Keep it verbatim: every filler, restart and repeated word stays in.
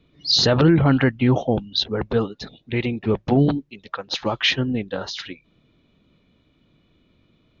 Several hundred new homes were built, leading to a boom in the construction industry.